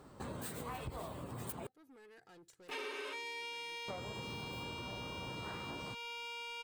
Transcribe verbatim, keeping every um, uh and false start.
Type of murder on Twitter.